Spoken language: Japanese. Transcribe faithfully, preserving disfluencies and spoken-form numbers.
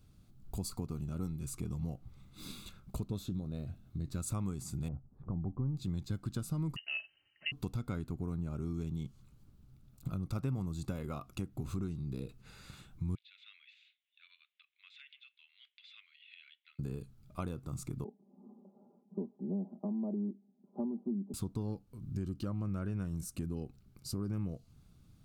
越すことになるんですけども、今年もねめちゃ寒いですね。しかも僕ん家めちゃくちゃ寒く、ちょっと高いところにある上にあの建物自体が結構古いんでむっちゃ寒いです。やばかった。まあ、最近ちょっともっと寒い部屋行ったんであれやったんですけど、そうですね、あんまり寒すぎて外出る気あんま慣れないんですけど、それでも